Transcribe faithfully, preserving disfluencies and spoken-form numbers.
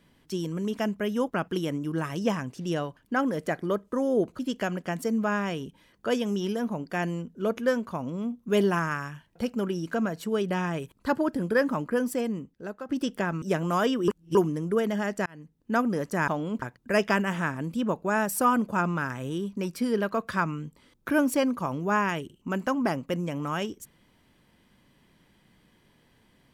จีนมันมีการประยุกต์ปรับเปลี่ยนอยู่หลายอย่างทีเดียวนอกเหนือจากลดรูปพิธีกรรมในการเส้นไหว้ก็ยังมีเรื่องของการลดเรื่องของเวลาเทคโนโลยีก็มาช่วยได้ถ้าพูดถึงเรื่องของเครื่องเส้นแล้วก็พิธีกรรมอย่างน้อยอยู่อีกกลุ่มหนึ่งด้วยนะคะอาจารย์นอกเหนือจากของรายการอาหารที่บอกว่าซ่อนความหมายในชื่อแล้วก็คำเครื่องเส้นของไหว้มันต้องแบ่งเป็นอย่างน้อย